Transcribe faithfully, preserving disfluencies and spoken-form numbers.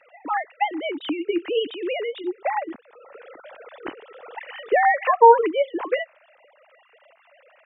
My descendants using Peachy Village instead. There are a couple of additional bits